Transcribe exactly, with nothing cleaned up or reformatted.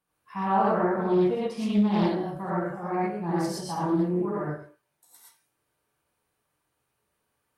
However, only fifteen men affirmed to recognize the sound in the order.